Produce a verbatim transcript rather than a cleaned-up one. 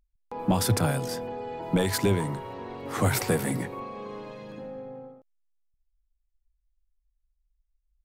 Master Tiles makes living worth living.